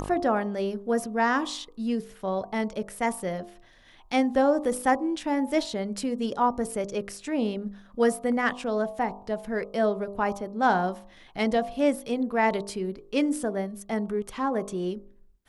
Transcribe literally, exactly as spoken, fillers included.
for Darnley was rash, youthful, and excessive, and though the sudden transition to the opposite extreme was the natural effect of her ill-requited love, and of his ingratitude, insolence, and brutality,